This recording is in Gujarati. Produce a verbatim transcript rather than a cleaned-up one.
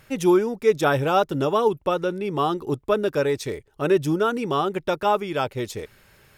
અમે જોયું કે જાહેરાત નવા ઉત્પાદનની માંગ ઉત્પન્ન કરે છે અને જૂનાની માંગ ટકાવી રાખે છે.